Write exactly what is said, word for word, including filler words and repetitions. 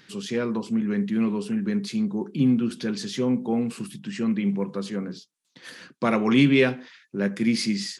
social dos mil veintiuno dos mil veinticinco, industrialización con sustitución de importaciones. Para Bolivia, la crisis